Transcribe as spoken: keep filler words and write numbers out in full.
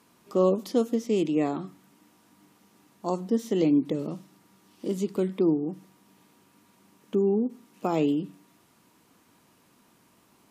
curved surface area of the cylinder is equal to two pi